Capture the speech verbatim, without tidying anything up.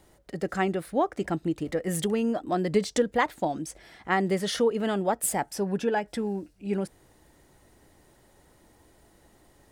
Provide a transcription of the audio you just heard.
the kind of work the Company Theatre is doing on the digital platforms. And there's a show even on WhatsApp. So would you like to, you know...